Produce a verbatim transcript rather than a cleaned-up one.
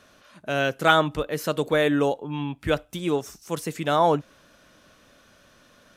uh, Trump è stato quello um, più attivo, forse fino a oggi.